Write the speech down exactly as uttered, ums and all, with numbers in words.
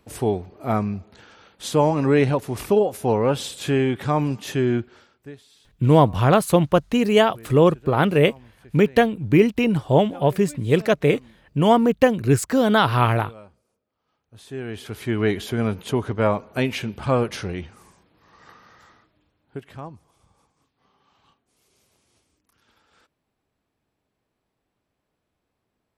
helpful um, song and really helpful thought for us to come to this. Noa bhada sompatti reya floor plan re mitang built-in home office nyel kate noa mitang riska ana hahara. A series for a few weeks. We're going to talk about ancient poetry. Who'd come?